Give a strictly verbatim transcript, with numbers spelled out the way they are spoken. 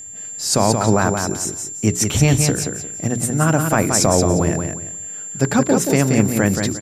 Saul collapses. It's cancer, and it's not a fight Saul will win. The couple's family and friends do